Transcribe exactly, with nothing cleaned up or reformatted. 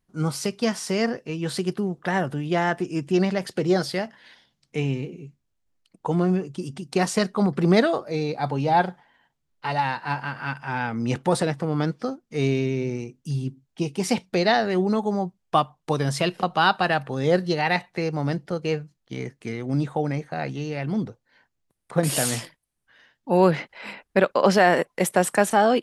no sé qué hacer. Eh, yo sé que tú, claro, tú ya ti- eh, tienes la experiencia. eh, ¿Cómo, em- qué, qué- qué hacer? Como primero, eh, apoyar a, la, a, a- a- a mi esposa en este momento, eh, y qué, qué se espera de uno como pa- potencial papá para poder llegar a este momento que, que, que un hijo o una hija llegue al mundo. Cuéntame. Uy, pero, o sea, ¿estás casado